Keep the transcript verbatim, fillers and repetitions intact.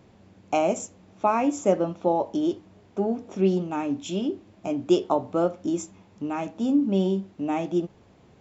S five seven four eight two three nine G and date of birth is nineteen May nineteen